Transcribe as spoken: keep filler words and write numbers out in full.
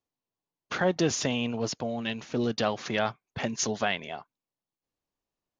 Predesine was born in Philadelphia, Pennsylvania.